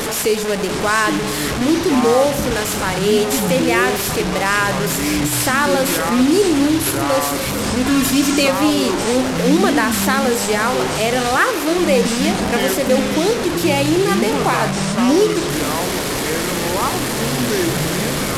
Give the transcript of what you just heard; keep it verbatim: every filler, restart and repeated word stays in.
seja o adequado, muito mofo nas paredes, telhados quebrados, salas minúsculas, inclusive teve um, uma das salas de aula era lavanderia, para você ver o quanto que é inadequado, muito